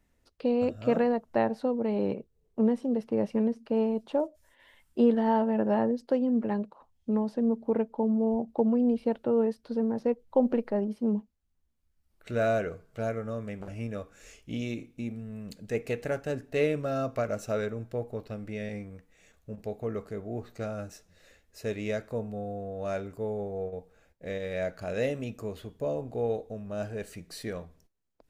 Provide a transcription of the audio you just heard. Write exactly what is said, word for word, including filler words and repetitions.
que, que Ajá. redactar sobre unas investigaciones que he hecho y la verdad estoy en blanco. No se me ocurre cómo, cómo iniciar todo esto, se me hace complicadísimo. Claro, claro, no, me imagino. ¿Y, y, mm, de qué trata el tema para saber un poco también, un poco lo que buscas? ¿Sería como algo eh, académico, supongo, o más de ficción?